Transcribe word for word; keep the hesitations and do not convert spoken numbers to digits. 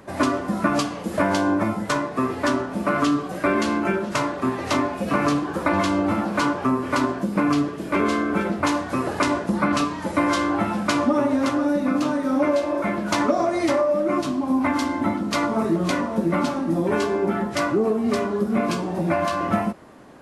Gloria, gloria, gloria.